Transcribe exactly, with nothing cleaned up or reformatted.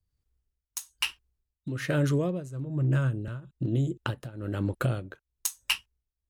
mushanju wabazamu munaana ni ataano na mukaaga